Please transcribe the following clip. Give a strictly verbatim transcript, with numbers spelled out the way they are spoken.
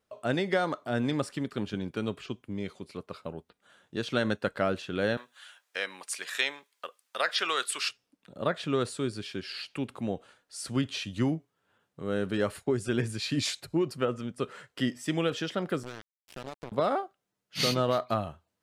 אני גם, אני מסכים איתכם שנינטנדו פשוט מחוץ לתחרות. יש להם את הקהל שלהם, הם מצליחים, רק שלא יצאו, רק שלא יעשו איזה שטות כמו סוויץ' יו, ויהפכו את זה לאיזושהי שטות, ואז הם יצאו, כי שימו לב שיש להם כזה, שנה טובה, שנה רעה.